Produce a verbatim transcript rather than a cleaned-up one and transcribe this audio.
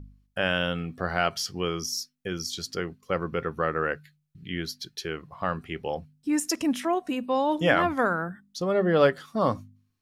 and perhaps was is just a clever bit of rhetoric used to harm people. Used to control people? Yeah. Never. So whenever you're like, huh,